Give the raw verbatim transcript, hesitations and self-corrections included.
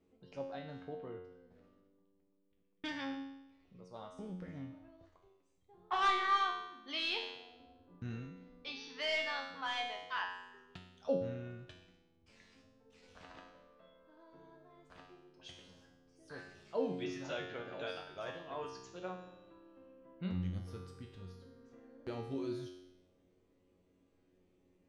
Ich glaube einen Popel. Und das war's. Popel. Oh ja! Lee? Mhm. Ich will noch meinen Ast. Oh! Mhm. So. Oh, wie sieht's aktuell mit deiner Leitung aus, Twitter? Hm? Die ganze Zeit Speedtest. Ja, wo ist es?